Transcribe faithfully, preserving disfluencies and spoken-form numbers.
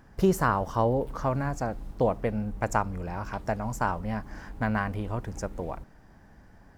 พี่สาวเขาเขาน่าจะตรวจเป็นประจำอยู่แล้วครับแต่น้องสาวเนี่ยนานๆทีเขาถึงจะตรวจ